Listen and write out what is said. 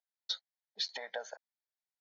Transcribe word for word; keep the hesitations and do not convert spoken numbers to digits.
status